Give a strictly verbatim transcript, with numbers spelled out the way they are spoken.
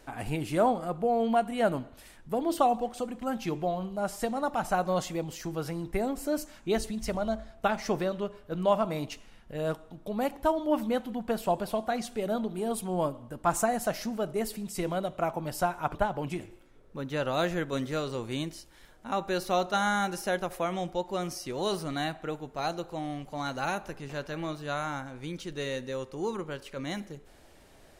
a região. Bom, Adriano, vamos falar um pouco sobre plantio. Bom, na semana passada nós tivemos chuvas intensas e esse fim de semana está chovendo novamente. É, como é que está o movimento do pessoal? O pessoal está esperando mesmo passar essa chuva desse fim de semana para começar a plantar? Bom dia. Bom dia, Roger. Bom dia aos ouvintes. Ah, o pessoal está, de certa forma, um pouco ansioso, né? Preocupado com, com a data, que já temos já vinte de outubro praticamente.